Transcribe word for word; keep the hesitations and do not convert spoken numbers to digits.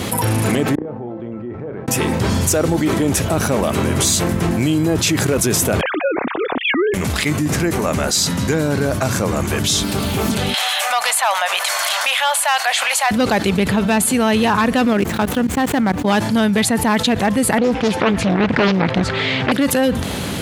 Media Holding-ი ჰერეთი წარმოგიდგენთ ახალ ამბებს. ნინა ჩიხრაძესთან ვხედით რეკლამას და არა ახალ ამბებს. მოგესალმებით. მიხეილ სააკაშვილის ადვოკატი ბექა ვასილაია არ გამორიცხავს, რომ სასამართლო ათი ნოემბერსაც არ ჩატარდეს არიოს პრესკონფერენცია გამართოს. ეგრეთ